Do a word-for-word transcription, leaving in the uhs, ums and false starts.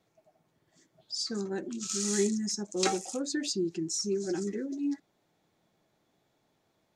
So let me bring this up a little closer so you can see what I'm doing here.